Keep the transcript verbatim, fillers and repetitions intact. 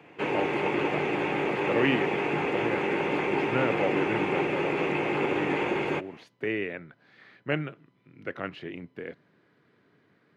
Asteroid. Snöboll i rymden. En stor sten. Men det kanske inte är